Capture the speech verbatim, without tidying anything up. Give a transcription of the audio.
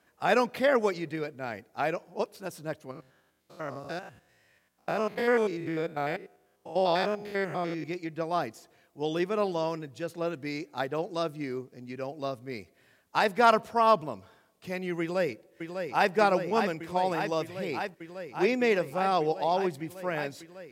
I don't care what you do at night. I don't, whoops, that's the next one. I don't care what you do at night. Oh, I don't care how you get your delights. We'll leave it alone and just let it be. I don't love you and you don't love me. I've got a problem. Can you relate? Relate. I've got relate. a woman I've calling relate. love I've hate. I've we made a vow we'll always be friends,